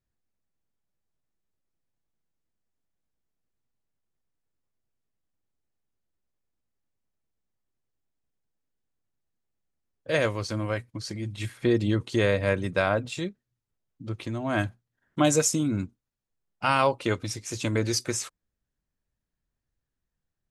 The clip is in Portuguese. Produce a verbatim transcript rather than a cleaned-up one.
É, você não vai conseguir diferir o que é realidade do que não é. Mas assim. Ah, ok. Eu pensei que você tinha medo específico.